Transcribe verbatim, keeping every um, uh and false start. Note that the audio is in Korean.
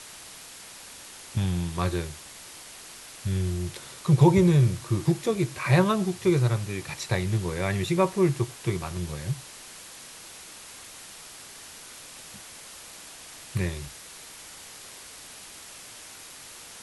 음, 맞아요. 음, 그럼 거기는 그 국적이 다양한 국적의 사람들이 같이 다 있는 거예요? 아니면 싱가포르 쪽 국적이 많은 거예요? 네.